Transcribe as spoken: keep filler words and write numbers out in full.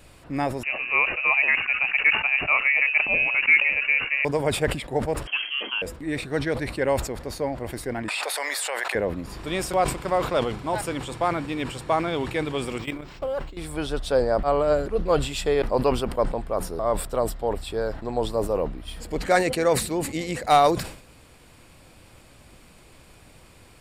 Nas powodować jakiś kłopot. Jeśli chodzi o tych kierowców, to są profesjonaliści, to są mistrzowie kierownicy. To nie jest łatwy kawałek chleba. Noce nieprzespane, dnie nieprzespane, weekendy bez rodziny. Są jakieś wyrzeczenia, ale trudno dzisiaj o dobrze płatną pracę, a w transporcie no, można zarobić. Spotkanie kierowców i ich aut